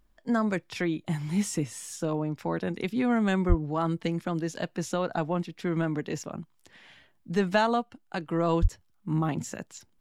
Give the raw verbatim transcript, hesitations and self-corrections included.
Number three, and this is so important. If you remember one thing from this episode, I want you to remember this one. Develop a growth mindset.